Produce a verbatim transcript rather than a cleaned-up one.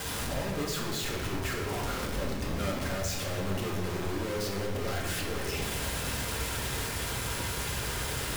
All this was strictly true, but it did not pacify and give me the wheels of a black fury.